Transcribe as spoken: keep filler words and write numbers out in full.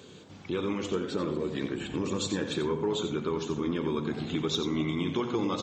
Я думаю, что, Александр Владимирович, нужно снять все вопросы для того, чтобы не было каких-либо сомнений не только у нас.